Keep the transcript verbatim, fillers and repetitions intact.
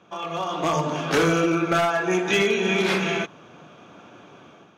Ölmelidir.